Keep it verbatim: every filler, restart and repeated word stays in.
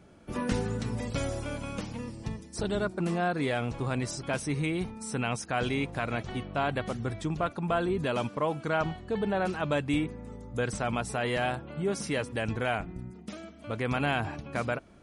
Saudara pendengar yang Tuhan Yesus kasihi, senang sekali karena kita dapat berjumpa kembali dalam program Kebenaran Abadi bersama saya, Yosias Dandra. Bagaimana kabar